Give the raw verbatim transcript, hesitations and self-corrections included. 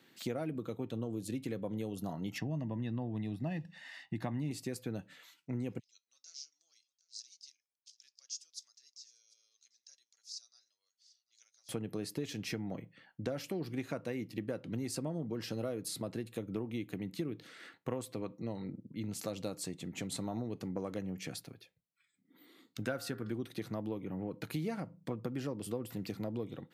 Хера ли бы какой-то новый зритель обо мне узнал. Ничего он обо мне нового не узнает. И ко мне, естественно, не придет. Но даже мой зритель предпочтет смотреть комментарии профессионального игрока Sony PlayStation, чем мой. Да что уж греха таить, ребята. Мне и самому больше нравится смотреть, как другие комментируют. Просто вот, ну, и наслаждаться этим, чем самому в этом балагане участвовать. Да, все побегут к техноблогерам. Вот. Так и я побежал бы с удовольствием к техноблогерам.